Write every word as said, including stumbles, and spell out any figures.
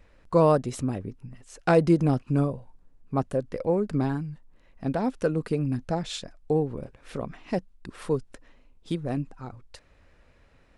God is my witness, I did not know, muttered the old man, and after looking Natasha over from head to foot, he went out.